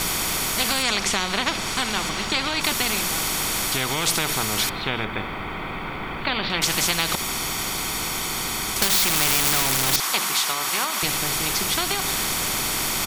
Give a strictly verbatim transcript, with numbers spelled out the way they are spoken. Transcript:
Εγώ η Αλεξάνδρα, ονόμακα. Και εγώ η Κατερίνα. Και εγώ ο Στέφανος. Χαίρετε. Καλώς ήρθατε σε ένα ακόμα στο σημερινό μας επεισόδιο, για αυτό είναι το επεισόδιο.